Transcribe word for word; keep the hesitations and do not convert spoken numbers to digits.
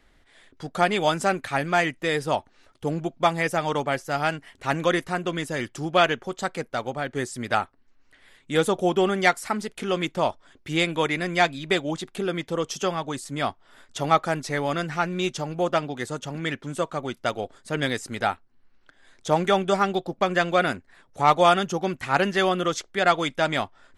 북한이 원산 갈마 일대에서 동북방 해상으로 발사한 단거리 탄도미사일 두 발을 포착했다고 발표했습니다. 이어서 고도는 약 삼십 킬로미터, 비행거리는 약 이백오십 킬로미터로 추정하고 있으며 정확한 재원은 한미 정보당국에서 정밀 분석하고 있다고 설명했습니다. 정경도 한국 국방장관은 과거와는 조금 다른 재원으로 식별하고 있다며